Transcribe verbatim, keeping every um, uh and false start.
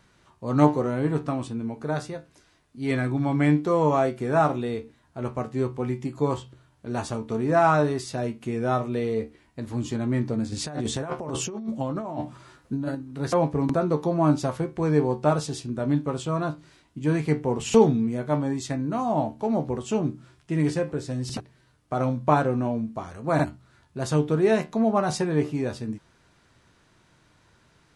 o no coronavirus, estamos en democracia y en algún momento hay que darle a los partidos políticos las autoridades, hay que darle el funcionamiento necesario. ¿Será por Zoom o no? Estamos preguntando cómo ANSAFE puede votar sesenta mil personas y yo dije por Zoom y acá me dicen no, ¿cómo por Zoom? Tiene que ser presencial para un paro o no un paro. Bueno, las autoridades, ¿cómo van a ser elegidas en